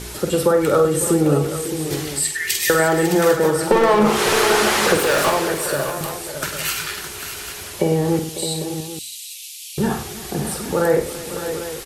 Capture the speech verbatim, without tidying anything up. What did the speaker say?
which is why you always see me screaming around in here like a squirrel, because they're all mixed up. And yeah, that's what I...